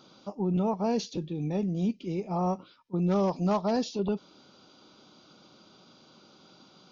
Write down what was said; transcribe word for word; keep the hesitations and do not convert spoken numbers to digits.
à au nord-est de Mělník et à au nord-nord-est de